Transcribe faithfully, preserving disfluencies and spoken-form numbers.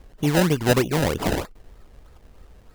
He wondered what it was.